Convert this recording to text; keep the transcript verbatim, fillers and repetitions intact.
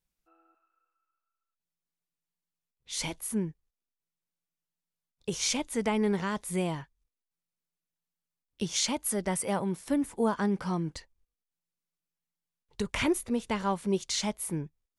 Schätzen. Ich schätze deinen Rat sehr. Ich schätze, dass er um fünf Uhr ankommt. Du kannst mich darauf nicht schätzen.